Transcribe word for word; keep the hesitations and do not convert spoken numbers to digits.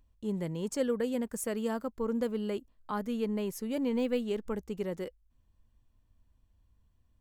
இந்த நீச்சல் உடை எனக்கு சரியாக பொருந்தவில்லை, அது என்னை சுயநினைவை ஏற்படுத்துகிறது.